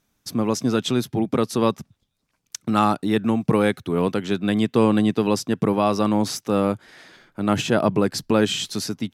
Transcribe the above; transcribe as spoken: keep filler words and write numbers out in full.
jsme vlastně začali spolupracovat na jednom projektu, jo? Takže není to, není to vlastně provázanost naše a Black Splash, co se týče